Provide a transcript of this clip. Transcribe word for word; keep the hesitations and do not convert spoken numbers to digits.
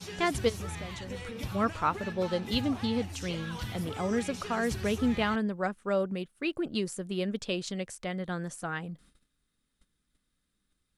Chad's business venture proved more profitable than even he had dreamed, and the owners of cars breaking down on the rough road made frequent use of the invitation extended on the sign.